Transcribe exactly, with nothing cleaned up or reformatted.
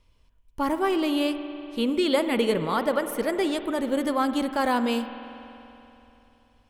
பரவாயில்லையே, ஹிந்தில நடிகர் மாதவன் சிறந்த இயக்குனர் விருது வாங்கியிருக்காராமே.